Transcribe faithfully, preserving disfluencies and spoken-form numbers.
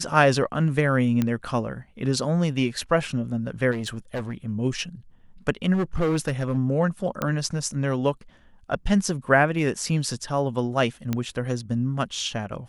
eyes are unvarying in their color. It is only the expression of them that varies with every emotion. But in repose they have a mournful earnestness in their look, a pensive gravity that seems to tell of a life in which there has been much shadow.